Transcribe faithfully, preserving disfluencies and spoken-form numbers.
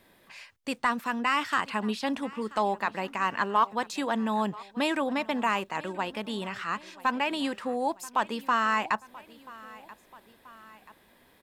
ติดตามฟังได้ค่ะทาง Mission to Pluto กับรายการ Unlock What You Unknown ไม่รู้ไม่เป็นไรแต่รู้ไว้ก็ดีนะคะฟังได้ใน YouTube Spotify